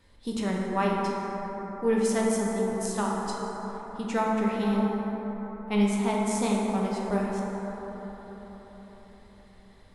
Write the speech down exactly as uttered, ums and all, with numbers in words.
He turned white, would have said something but stopped. He dropped her hand, and his head sank on his breast.